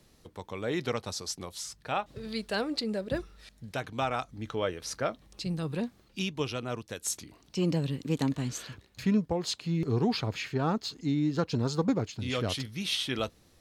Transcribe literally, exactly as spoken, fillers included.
Po kolei Dorota Sosnowska. Witam, dzień dobry. Dagmara Mikołajewska. Dzień dobry. I Bożena Rutecki. Dzień dobry, witam Państwa. Film polski rusza w świat i zaczyna zdobywać ten I świat. I oczywiście